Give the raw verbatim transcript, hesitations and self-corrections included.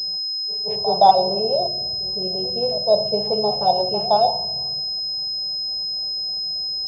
इसको डाल देंगे। ये देखिए इसको अच्छे से मसाले के साथ